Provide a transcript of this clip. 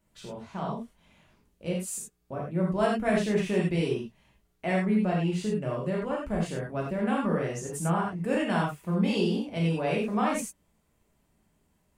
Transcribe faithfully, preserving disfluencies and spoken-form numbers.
sexual health. It's what your blood pressure should be. Everybody should know their blood pressure, what their number is. It's not good enough for me, anyway, for my